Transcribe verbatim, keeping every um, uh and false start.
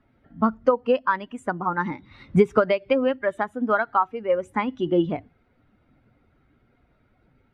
भक्तों के आने की संभावना है, जिसको देखते हुए प्रशासन द्वारा काफी व्यवस्थाएं की गई है।